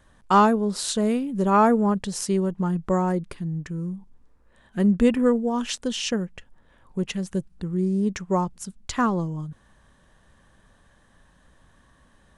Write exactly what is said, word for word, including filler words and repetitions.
I will say that I want to see what my bride can do, and bid her wash the shirt which has the three drops of tallow on it.